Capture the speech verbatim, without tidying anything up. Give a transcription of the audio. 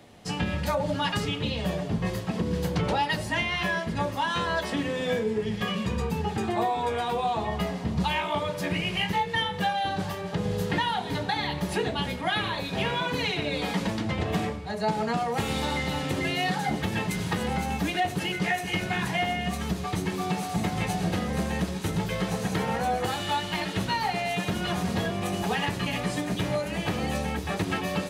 Go marching in when the sands go marching in. All I want, all I want to be in the number. Now in the back to the Mardi Gras union. As I'm around here with a ticket in my head. Gonna run my next man when I get to New Orleans.